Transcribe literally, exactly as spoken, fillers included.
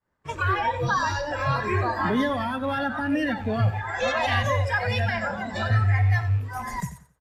भैया आग वाला पानी रखो आप।